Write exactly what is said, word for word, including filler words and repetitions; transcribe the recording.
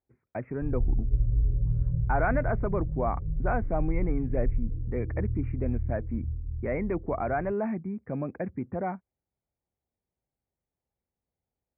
ashirin da hudu. A ranar Asabar kuwa za a samu yanayin zafi daga ƙarfe shida na safe, yayin da kuwa a ranar Lahadi kamar ƙarfe tara